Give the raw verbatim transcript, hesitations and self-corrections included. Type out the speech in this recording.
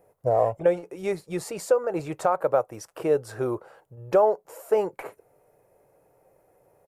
No. You know, you, you you see so many, you talk about these kids who don't think